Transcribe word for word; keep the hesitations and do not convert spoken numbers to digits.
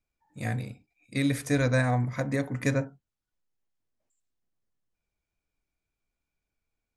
يعني ايه الافتراء ده يا عم؟ حد ياكل كده؟